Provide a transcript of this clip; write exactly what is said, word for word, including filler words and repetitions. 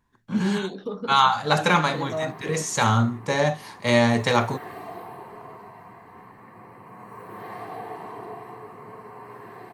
Ma la trama è molto Esatto. interessante, eh, te la